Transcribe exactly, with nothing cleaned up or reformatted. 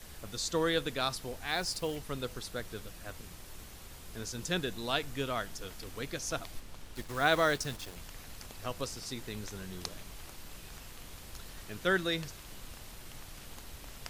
of the story of the gospel as told from the perspective of heaven. And it's intended, like good art, to, to wake us up, to grab our attention, to help us to see things in a new way. And thirdly,